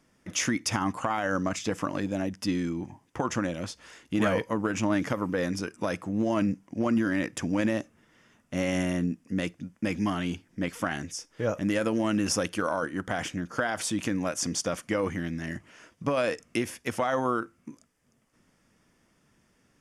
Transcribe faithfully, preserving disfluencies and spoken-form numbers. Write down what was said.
I treat Town Crier much differently than I do Porch Tornadoes. You know, right. originally in cover bands, like one one you're in it to win it and make make money, make friends. Yeah. And the other one is like your art, your passion, your craft, so you can let some stuff go here and there. But if if I were